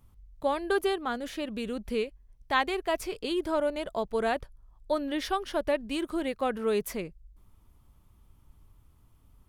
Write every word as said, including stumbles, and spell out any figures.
কন্ডোজের মানুষের বিরুদ্ধে তাদের কাছে এই ধরনের অপরাধ ও নৃশংসতার দীর্ঘ রেকর্ড রয়েছে।